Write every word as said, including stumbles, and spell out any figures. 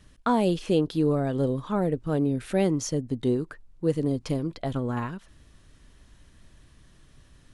"I think you are a little hard upon your friend," said the Duke, with an attempt at a laugh.